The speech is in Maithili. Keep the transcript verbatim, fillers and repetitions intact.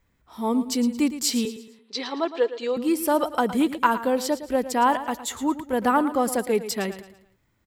हम चिन्तित छी जे हमर प्रतियोगी सब अधिक आकर्षक प्रचार आ छूट प्रदान कऽ सकैत छथि।